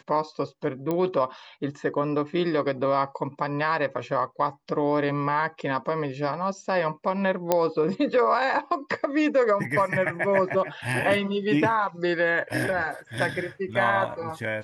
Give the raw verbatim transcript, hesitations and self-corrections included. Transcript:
posto sperduto, il secondo figlio che doveva accompagnare faceva quattro ore in macchina, poi mi diceva no sai è un po' nervoso, dicevo eh ho capito che è un po' nervoso, è inevitabile, cioè, sacrificato. No, cioè,